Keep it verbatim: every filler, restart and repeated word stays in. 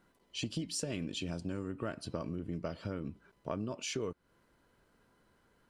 She keeps saying that she has no regrets about moving back home, but I'm not sure.